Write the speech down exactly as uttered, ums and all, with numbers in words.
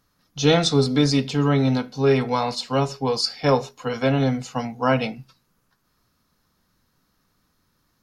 James was busy touring in a play whilst Rothwell's health prevented him from writing.